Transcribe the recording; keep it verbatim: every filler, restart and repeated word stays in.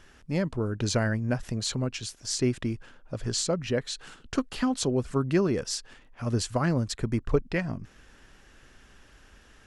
The emperor, desiring nothing so much as the safety of his subjects, took counsel with Virgilius how this violence could be put down.